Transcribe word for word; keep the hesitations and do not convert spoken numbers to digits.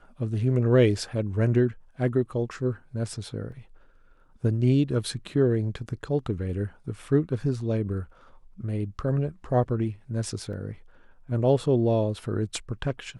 of the human race had rendered agriculture necessary. The need of securing to the cultivator the fruit of his labor made permanent property necessary, and also laws for its protection.